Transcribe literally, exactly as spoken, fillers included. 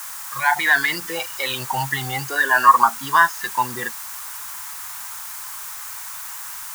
Rápidamente, el incumplimiento de la normativa se convirtió